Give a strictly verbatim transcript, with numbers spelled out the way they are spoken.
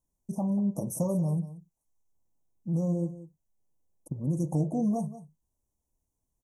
thăm Cảnh Sơn này, nơi kiểu như cái cố cung ấy.